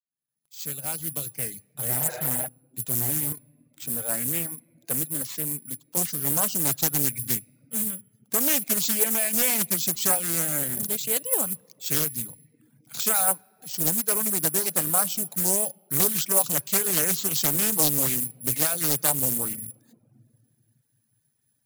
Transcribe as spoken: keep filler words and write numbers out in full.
של רז ברקאי. הרי אנחנו, עיתונאים, כשמראיינים, תמיד מנסים לתפוס איזה משהו מהצד הנגדי. תמיד, כדי שיהיה מעניין, כדי שאפשר יהיה... כדי שיהיה דיון. שיהיה דיון. עכשיו, שולמית אלוני מדברת על משהו כמו לא לשלוח לכלא לעשר שנים הומואים, בגלל היותם הומואים.